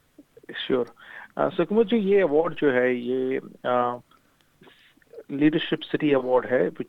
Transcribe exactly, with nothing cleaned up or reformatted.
Sure. सुकुमार जी, ये award जो है ये लीडरशिप सिटी अवार्ड है,